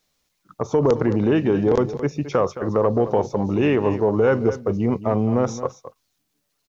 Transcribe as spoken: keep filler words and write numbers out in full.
Особая привилегия делать это сейчас, когда работу Ассамблеи возглавляет господин ан-Нессер.